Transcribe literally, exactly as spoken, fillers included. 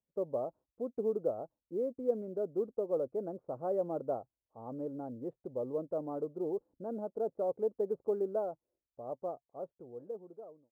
ಮತ್ತೊಬ್ಬ ಪುಟ್ಟ ಹುಡುಗ ಎ ಟಿ ಎಮ್ ಇಂದ ದುಡ್ಡು ತಗೊಳಕ್ಕೆ ನಂಗೆ ಸಹಾಯ ಮಾಡ್ದ. ಆಮೇಲೆ ನಾನು ಎಷ್ಟು ಬಲವಂತ ಮಾಡಿದ್ರೂ ನನ್ನ ಹತ್ರ ಚಾಕ್ಲೇಟ್ ತೆಗೆಸ್ಕೊಳ್ಳಿಲ್ಲ. ಪಾಪ ಅಷ್ಟು ಒಳ್ಳೆ ಹುಡುಗ ಅವನು.